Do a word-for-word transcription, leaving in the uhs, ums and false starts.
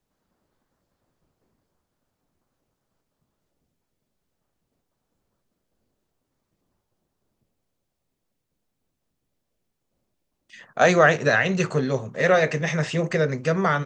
ايوه، عي- ده عندي كلهم. ايه رايك ان احنا في يوم كده نتجمع